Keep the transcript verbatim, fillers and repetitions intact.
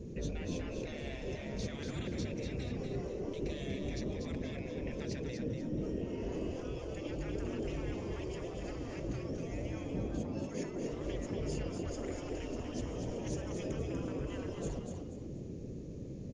Es una acción que se valora, que se entiende y que, que se comparte en, en tal sentido.